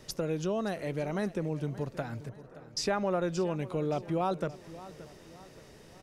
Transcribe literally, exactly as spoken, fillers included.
La nostra regione è veramente molto importante. Siamo la regione con la più alta